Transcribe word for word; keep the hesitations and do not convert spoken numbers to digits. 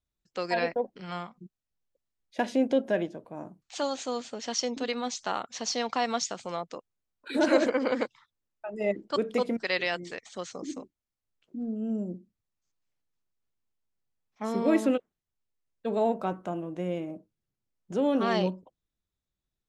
とぐらいな。写真撮ったりとか。そうそうそう、写真撮りました。写真を買いました、その後。ね、撮ってくれるやつ。そうそうそう。うんうん。すごいその人が多かったので、象に乗っ